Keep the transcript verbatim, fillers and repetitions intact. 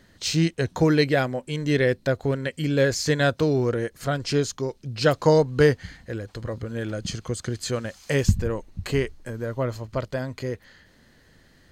Ci colleghiamo in diretta con il senatore Francesco Giacobbe, eletto proprio nella circoscrizione estero, che, della quale fa parte anche